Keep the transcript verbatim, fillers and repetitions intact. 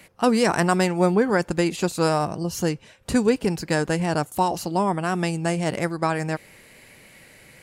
Oh, yeah. And I mean, when we were at the beach just, uh, let's see, two weekends ago, they had a false alarm. And I mean, they had everybody in there.